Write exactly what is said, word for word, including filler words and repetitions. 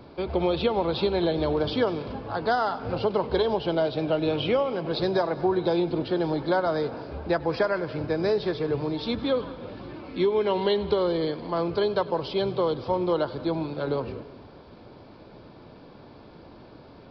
Como decíamos recién en la inauguración, acá nosotros creemos en la descentralización. El presidente de la República dio instrucciones muy claras de, de apoyar a las intendencias y a los municipios, y hubo un aumento de más de un treinta por ciento del fondo de la gestión de los